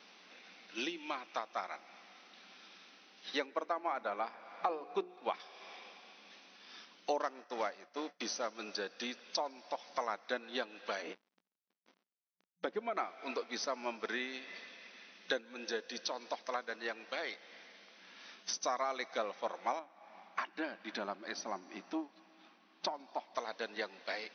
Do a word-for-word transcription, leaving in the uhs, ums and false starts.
lima tataran. Yang pertama adalah al-qudwah. Orang tua itu bisa menjadi contoh teladan yang baik. Bagaimana untuk bisa memberi dan menjadi contoh teladan yang baik? Secara legal formal ada di dalam Islam itu contoh teladan yang baik.